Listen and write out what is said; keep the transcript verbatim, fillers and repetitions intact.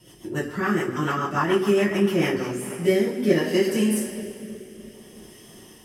with Prime on all body care and candles. Then get a fifteen